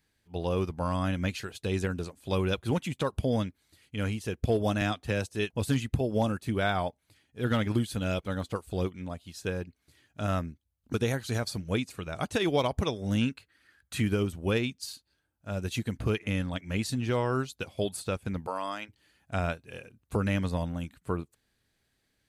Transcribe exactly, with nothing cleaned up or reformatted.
below the brine and make sure it stays there and doesn't float up. Because once you start pulling, you know, he said pull one out, test it. Well, as soon as you pull one or two out, they're going to loosen up. They're going to start floating, like he said. Um, but they actually have some weights for that. I'll tell you what, I'll put a link to those weights uh, that you can put in like mason jars that hold stuff in the brine uh, for an Amazon link for